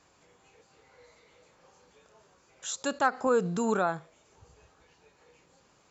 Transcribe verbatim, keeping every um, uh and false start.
что такое дура